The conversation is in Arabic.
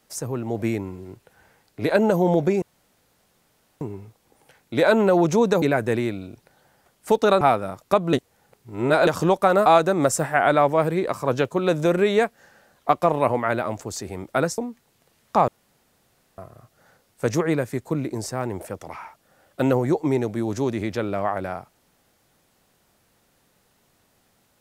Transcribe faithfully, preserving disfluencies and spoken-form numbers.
نفسه المبين، لأنه مبين، لأن وجوده لا دليل. فطر هذا قبل أن يخلقنا آدم، مسح على ظهره، أخرج كل الذرية، أقرهم على أنفسهم ألستم؟ قالوا. فجعل في كل إنسان فطرة أنه يؤمن بوجوده جل وعلا.